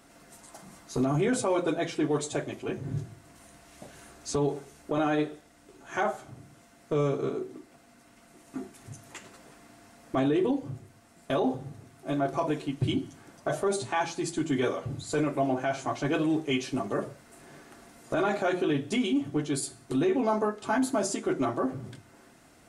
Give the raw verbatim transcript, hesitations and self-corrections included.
So now here's how it then actually works technically. So when I have uh, my label L and my public key P, I first hash these two together, standard normal hash function. I get a little H number. Then I calculate D, which is the label number times my secret number,